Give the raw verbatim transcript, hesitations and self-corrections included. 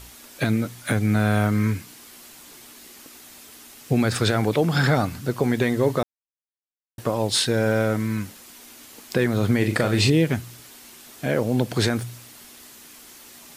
En, en um, hoe met verzuim wordt omgegaan. Daar kom je denk ik ook aan als um, thema's als medicaliseren. Hè, honderd procent